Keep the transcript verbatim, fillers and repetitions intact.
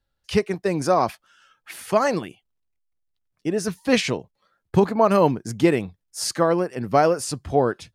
kicking things off. Finally, it is official. Pokemon Home is getting Scarlet and Violet support